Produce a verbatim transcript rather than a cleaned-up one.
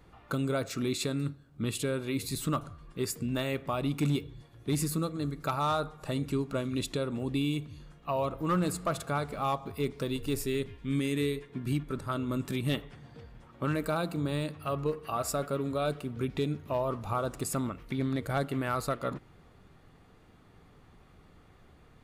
Congratulation mister Rishi Sunak इस नए पारी के लिए। ऋषि सुनक ने भी कहा thank you prime minister Modi, और उन्होंने स्पष्ट कहा कि आप एक तरीके से मेरे भी प्रधानमंत्री हैं। उन्होंने कहा कि मैं अब आशा करूंगा कि ब्रिटेन और भारत के संबंध, पीएम ने कहा कि मैं आशा कर